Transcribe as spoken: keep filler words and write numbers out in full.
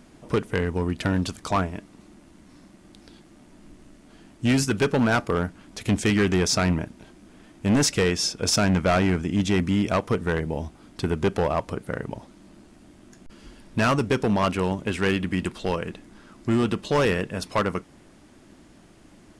put variable returned to the client. Use the V I P L mapper to configure the assignment. In this case, assign the value of the E J B output variable to the V I P L output variable. Now the V I P L module is ready to be deployed. We will deploy it as part of a